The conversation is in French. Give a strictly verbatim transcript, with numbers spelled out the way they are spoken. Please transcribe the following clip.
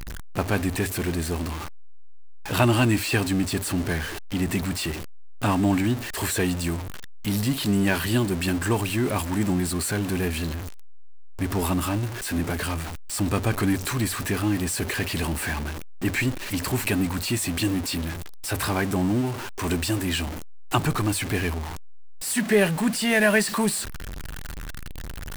Papa déteste le désordre. Ranran est fier du métier de son père. Il est égoutier. Armand, lui, trouve ça idiot. Il dit qu'il n'y a rien de bien glorieux à rouler dans les eaux sales de la ville. Mais pour Ranran, ce n'est pas grave. Son papa connaît tous les souterrains et les secrets qui les renferment. Et puis, il trouve qu'un égoutier, c'est bien utile. Ça travaille dans l'ombre pour le bien des gens. Un peu comme un super-héros. Super goutier à la rescousse!